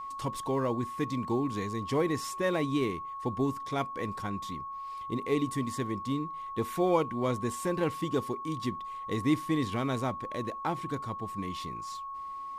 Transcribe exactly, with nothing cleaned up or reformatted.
Top scorer with thirteen goals, has enjoyed a stellar year for both club and country. In early twenty seventeen, the forward was the central figure for Egypt as they finished runners-up at the Africa Cup of Nations.